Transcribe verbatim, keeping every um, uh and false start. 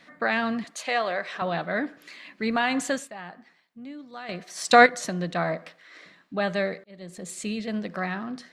Brown Taylor, however, reminds us that new life starts in the dark, whether it is a seed in the ground,